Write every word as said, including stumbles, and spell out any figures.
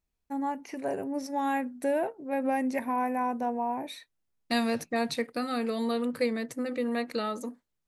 sanatçılarımız vardı ve bence hala da var. Evet, gerçekten öyle. Onların kıymetini bilmek lazım.